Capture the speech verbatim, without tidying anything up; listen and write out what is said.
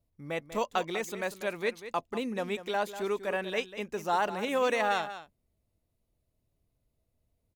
ਮੈਥੋਂ ਅਗਲੇ ਸਮੈਸਟਰ ਵਿੱਚ ਆਪਣੀ ਨਵੀਂ ਕਲਾਸ ਸ਼ੁਰੂ ਕਰਨ ਲਈ ਇੰਤਜ਼ਾਰ ਨਹੀਂ ਹੋ ਰਿਹਾ!